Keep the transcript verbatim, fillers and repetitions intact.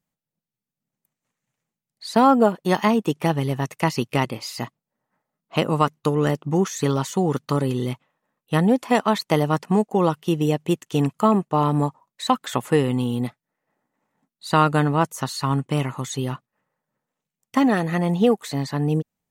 Saaga ja äiti kävelevät käsi kädessä. He ovat tulleet bussilla suurtorille ja nyt he astelevat mukulakiviä pitkin kampaamo saksofööniin. Saagan vatsassa on perhosia. Tänään hänen hiuksensa nimi